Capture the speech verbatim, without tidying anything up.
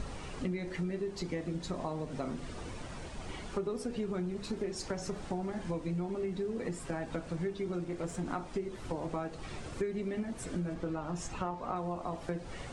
and we are committed to getting to all of them. For those of you who are new to the Espresso format, what we normally do is that Doctor Hürji will give us an update for about thirty minutes, and then the last half hour of it